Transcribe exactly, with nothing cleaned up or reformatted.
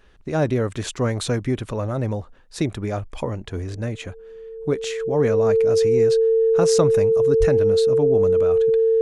The idea of destroying so beautiful an animal seemed to be abhorrent to his nature, which, warrior-like as he is, has something of the tenderness of a woman about it.